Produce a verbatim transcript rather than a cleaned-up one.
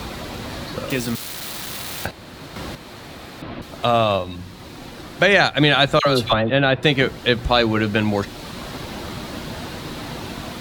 So. Gives him. Um, but yeah, I mean, I thought it was fine, and I think it, it probably would have been more